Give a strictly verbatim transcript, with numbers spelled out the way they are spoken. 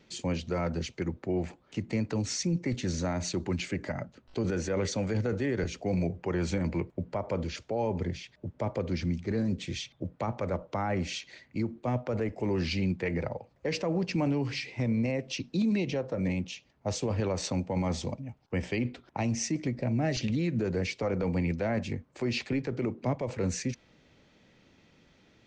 dadas pelo povo que tentam sintetizar seu pontificado. Todas elas são verdadeiras, como, por exemplo, o Papa dos pobres, o Papa dos migrantes, o Papa da paz e o Papa da ecologia integral. Esta última nos remete imediatamente à sua relação com a Amazônia. Com efeito, a encíclica mais lida da história da humanidade foi escrita pelo Papa Francisco